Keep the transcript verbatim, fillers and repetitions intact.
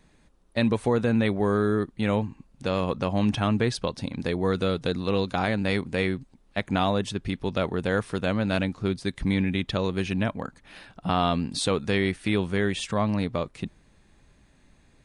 And before then, they were, you know, the the hometown baseball team. They were the, the little guy, and they, they acknowledge the people that were there for them, and that includes the community television network. Um, so they feel very strongly about